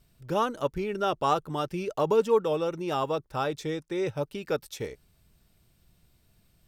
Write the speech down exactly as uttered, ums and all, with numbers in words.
અફઘાન અફીણના પાકમાંથી અબજો ડોલરની આવક થાય છે તે હકીકત છે.